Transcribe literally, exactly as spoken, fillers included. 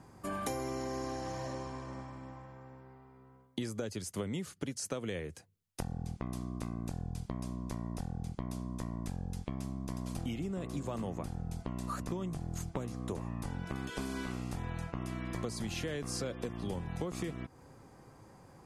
Издательство «Миф» представляет. Ирина Иванова. «Хтонь в пальто». Посвящается Этлон Кофе